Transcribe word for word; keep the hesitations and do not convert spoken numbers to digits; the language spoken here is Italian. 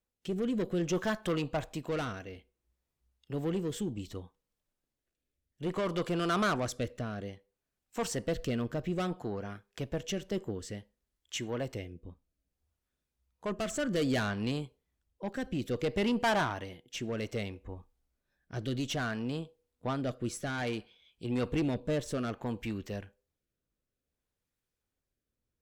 che volevo quel giocattolo in particolare. Lo volevo subito. Ricordo che non amavo aspettare, forse perché non capivo ancora che per certe cose ci vuole tempo. Col passare degli anni ho capito che per imparare ci vuole tempo. A dodici anni, quando acquistai il mio primo personal computer,